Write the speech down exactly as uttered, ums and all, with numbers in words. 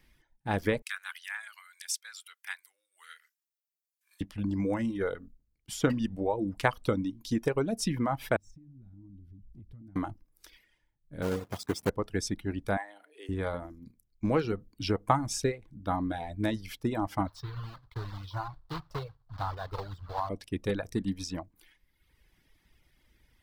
avec en arrière une espèce de panneau, euh, ni plus ni moins euh, semi-bois ou cartonné, qui était relativement facile à enlever, étonnamment, euh, parce que c'était pas très sécuritaire. Et euh, moi, je, je pensais, dans ma naïveté enfantine, que les gens étaient dans la grosse boîte qui était la télévision.